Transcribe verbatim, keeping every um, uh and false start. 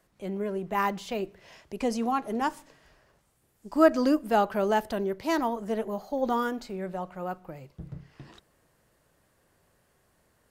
in really bad shape, because you want enough good loop Velcro left on your panel that it will hold on to your Velcro upgrade.